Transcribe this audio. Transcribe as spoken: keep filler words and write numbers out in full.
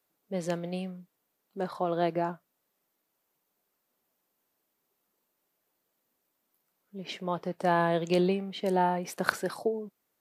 מזמנים בכל רגע לשמוט את ההרגלים של ההסתכסכות